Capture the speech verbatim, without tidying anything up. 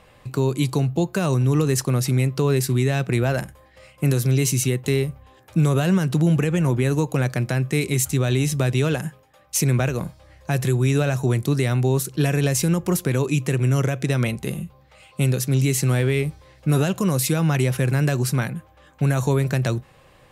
y con poca o nulo desconocimiento de su vida privada. En dos mil diecisiete, Nodal mantuvo un breve noviazgo con la cantante Estíbaliz Badiola. Sin embargo, atribuido a la juventud de ambos, la relación no prosperó y terminó rápidamente. En dos mil diecinueve, Nodal conoció a María Fernanda Guzmán, una joven cantautora